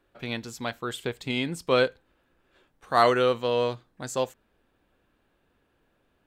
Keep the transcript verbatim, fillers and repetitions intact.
into my first fifteens, but proud of uh, myself.